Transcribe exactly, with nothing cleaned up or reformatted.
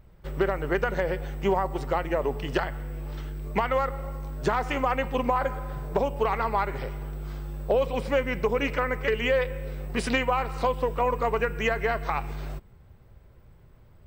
मेरा निवेदन है कि वहां कुछ गाड़ियां रोकी जाए। मानवर झांसी मानीपुर मार्ग बहुत पुराना मार्ग है और उसमें भी दोहरीकरण के लिए पिछली बार सौ सौ करोड़ का बजट दिया गया था।